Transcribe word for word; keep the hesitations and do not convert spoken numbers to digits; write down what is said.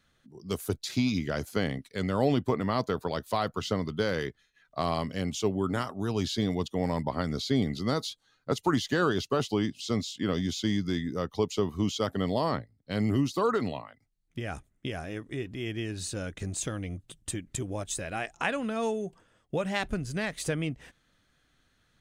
the fatigue, I think, and they're only putting him out there for like five percent of the day. Um, and so we're not really seeing what's going on behind the scenes. And that's, that's pretty scary, especially since, you know, you see the uh, clips of who's second in line and who's third in line. Yeah. Yeah. It, it, it is uh, concerning to, to watch that. I, I don't know what happens next. I mean,